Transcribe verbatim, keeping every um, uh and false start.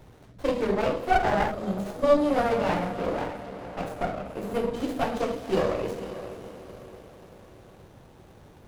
Take your right foot up and slowly lie down with your left. That's perfect. This is a deflection heel raise.